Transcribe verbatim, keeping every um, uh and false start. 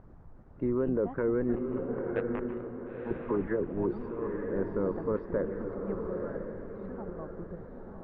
Given the current project would as a first step.